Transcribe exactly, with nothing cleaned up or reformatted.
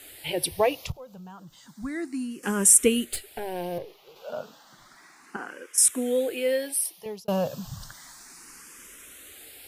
heads right toward the mountain. Where the uh, state uh, uh, uh, school is, there's a